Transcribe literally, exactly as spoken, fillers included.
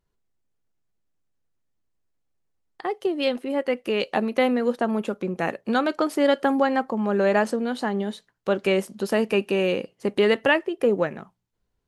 Ah, qué bien, fíjate que a mí también me gusta mucho pintar. No me considero tan buena como lo era hace unos años, porque es- tú sabes que hay que, se pierde práctica y bueno.